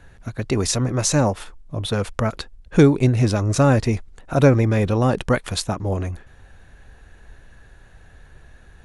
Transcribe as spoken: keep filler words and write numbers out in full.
"I could do with something myself," observed Pratt, who, in his anxiety, had only made a light breakfast that morning.